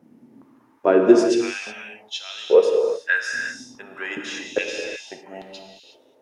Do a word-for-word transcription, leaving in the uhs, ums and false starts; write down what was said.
By this time, Charlie was as enraged as the Greek.